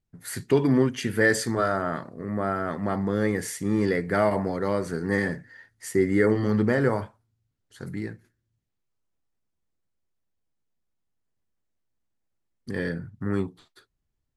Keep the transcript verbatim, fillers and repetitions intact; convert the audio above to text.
Se todo mundo tivesse uma, uma, uma mãe assim, legal, amorosa, né? Seria um mundo melhor, sabia? É, muito.